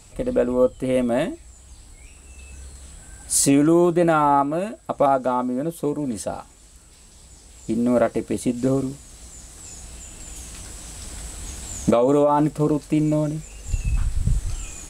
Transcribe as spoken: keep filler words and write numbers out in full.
කියලා බැලුවොත් එහෙම සියලු දෙනාම අපාගාමී වෙන සොරු නිසා. ඉන්නව රටේ ප්‍රසිද්ධ හොරු. ගෞරවාන්විත හොරුත් ඉන්නෝනේ.